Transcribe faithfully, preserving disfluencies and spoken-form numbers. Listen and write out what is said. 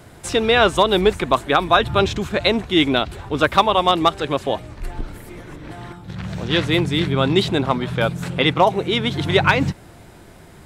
Ein bisschen mehr Sonne mitgebracht. Wir haben Waldbrandstufe Endgegner. Unser Kameramann macht es euch mal vor. Und hier sehen Sie, wie man nicht einen Humvee fährt. Hey, die brauchen ewig. Ich will hier ein...